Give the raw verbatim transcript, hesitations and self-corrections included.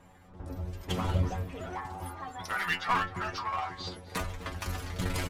Enemy turret neutralized.